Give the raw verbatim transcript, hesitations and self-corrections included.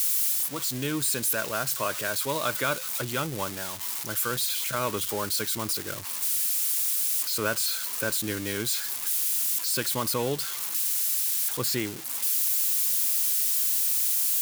What's new since that last podcast? Well, I've got a young one now. My first child was born six months ago. So that's that's new news. Six months old. Let's see.